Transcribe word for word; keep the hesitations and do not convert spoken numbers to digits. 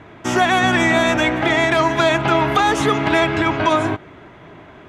Я так верил в эту вашу, блядь, любовь.